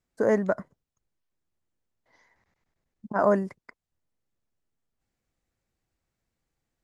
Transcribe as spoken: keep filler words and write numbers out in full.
سؤال بقى. هقول